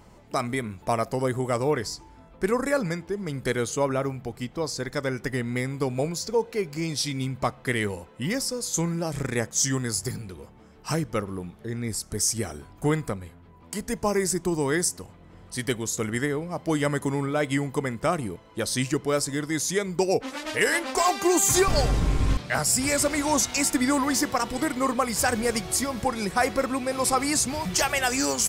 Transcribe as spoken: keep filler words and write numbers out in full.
también para todo hay jugadores. Pero realmente me interesó hablar un poquito acerca del tremendo monstruo que Genshin Impact creó. Y esas son las reacciones dentro, Hyperbloom en especial. Cuéntame, ¿qué te parece todo esto? Si te gustó el video, apóyame con un like y un comentario, y así yo pueda seguir diciendo ¡en conclusión! Así es, amigos, este video lo hice para poder normalizar mi adicción por el Hyperbloom en los abismos. ¡Llamen a Dios!